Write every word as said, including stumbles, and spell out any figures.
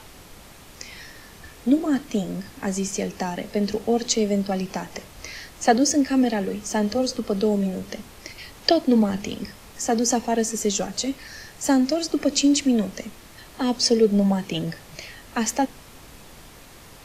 Nu mă ating, a zis el tare, pentru orice eventualitate. S-a dus în camera lui, s-a întors după două minute. Tot nu mă ating. S-a dus afară să se joace, s-a întors după cinci minute. Absolut nu mă ating. A stat